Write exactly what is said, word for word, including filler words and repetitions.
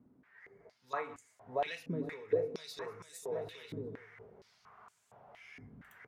Why? Why? Bless my soul. Bless my soul. Bless my soul.